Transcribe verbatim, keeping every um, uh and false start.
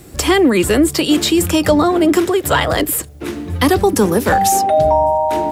ten reasons to eat cheesecake alone in complete silence. Edible delivers.